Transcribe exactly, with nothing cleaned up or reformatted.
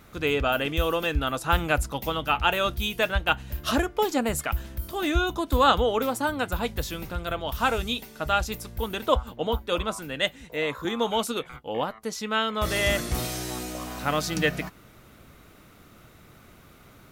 クで言えばレミオロメンのあのさんがつここのか、あれを聞いたらなんか春っぽいじゃないですか。ということはもう俺はさんがつ入った瞬間からもう春に片足突っ込んでると思っておりますんでね、えー、冬ももうすぐ終わってしまうので楽しんでって